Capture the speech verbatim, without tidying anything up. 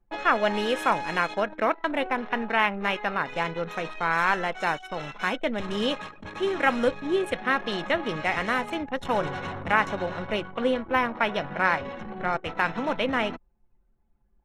ค่ะวันนี้ส่องอนาคตรถอเมริกันพันแรงในตลาดยานยนต์ไฟฟ้าและจะส่งท้ายกันวันนี้ที่รำลึกยี่สิบห้าปีเจ้าหญิงไดอาน่าสิ้นพระชนม์ราชวงศ์อังกฤษเปลี่ยนแปลงไปอย่างไรรอติดตามทั้งหมดได้ใน